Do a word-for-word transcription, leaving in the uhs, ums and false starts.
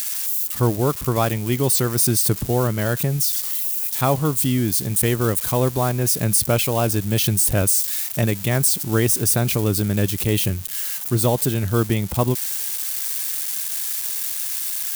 her work providing legal services to poor Americans, how her views in favor of colorblindness and specialized admissions tests and against race essentialism in education resulted in her being public.